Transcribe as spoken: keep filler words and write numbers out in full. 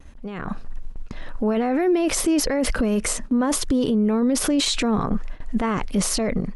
Now, whatever makes these earthquakes must be enormously strong, that is certain.